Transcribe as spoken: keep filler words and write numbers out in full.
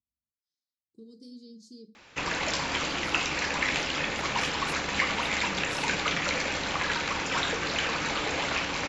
Como tem gente...